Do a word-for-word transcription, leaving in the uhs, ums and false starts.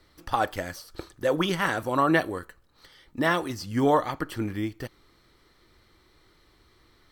podcasts that we have on our network. Now is your opportunity to